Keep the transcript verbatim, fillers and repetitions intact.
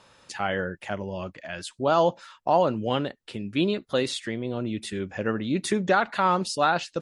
entire catalog as well, all in one convenient place, streaming on YouTube. Head over to youtube dot com slash the